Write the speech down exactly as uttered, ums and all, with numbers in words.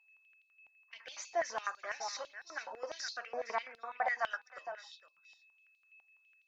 Aquestes obres són conegudes per un gran nombre de lectors.